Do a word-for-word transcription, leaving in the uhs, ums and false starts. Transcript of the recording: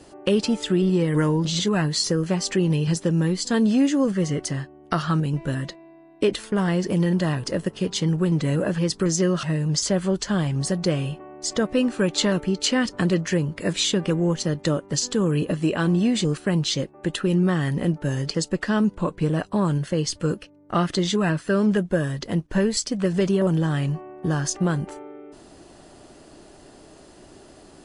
eighty-three-year-old João Silvestrini has the most unusual visitor, a hummingbird. It flies in and out of the kitchen window of his Brazil home several times a day, stopping for a chirpy chat and a drink of sugar water. The story of the unusual friendship between man and bird has become popular on Facebook, after João filmed the bird and posted the video online last month.